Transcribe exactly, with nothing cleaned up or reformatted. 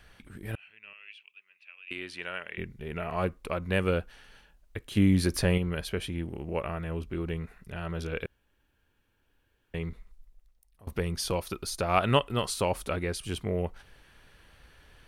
you know, who knows what their mentality is? You know, it, you know, I I'd never accuse a team, especially what Arnell's building, um, as a team, of being soft at the start, and not not soft, I guess, just more